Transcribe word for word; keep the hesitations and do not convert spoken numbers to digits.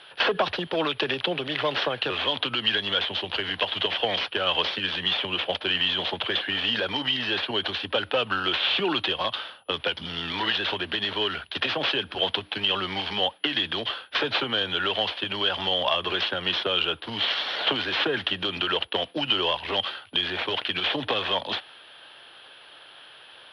C'est parti pour le Téléthon deux mille vingt-cinq. vingt-deux mille animations sont prévues partout en France, car si les émissions de France Télévisions sont très suivies, la mobilisation est aussi palpable sur le terrain. Une mobilisation des bénévoles qui est essentielle pour entretenir le mouvement et les dons. Cette semaine, Laurence Thénou-Herman a adressé un message à tous ceux et celles qui donnent de leur temps ou de leur argent, des efforts qui ne sont pas vains.